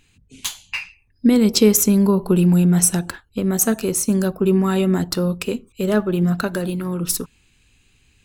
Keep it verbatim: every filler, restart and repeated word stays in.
Mmere ki esinga okulimwa e Masaka? E Masaka esinga kulimwayo matooke era buli maka galina olusu.